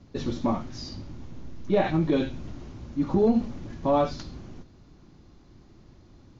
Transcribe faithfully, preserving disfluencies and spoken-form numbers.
This response. Yeah, I'm good. You cool? Pause.